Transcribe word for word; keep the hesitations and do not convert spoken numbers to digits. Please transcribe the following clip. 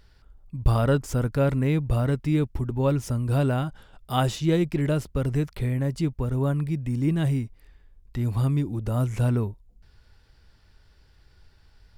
भारत सरकारने भारतीय फुटबॉल संघाला आशियाई क्रीडा स्पर्धेत खेळण्याची परवानगी दिली नाही तेव्हा मी उदास झालो.